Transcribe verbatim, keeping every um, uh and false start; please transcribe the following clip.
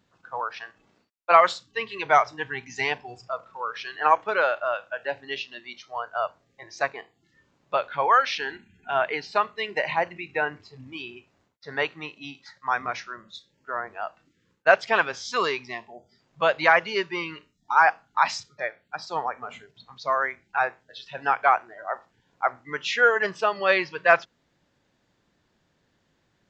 coercion. But I was thinking about some different examples of coercion, and I'll put a, a, a definition of each one up in a second. But coercion uh, is something that had to be done to me to make me eat my mushrooms growing up. That's kind of a silly example, but the idea being, I, I, okay, I still don't like mushrooms. I'm sorry. I, I just have not gotten there. I've, I've matured in some ways, but that's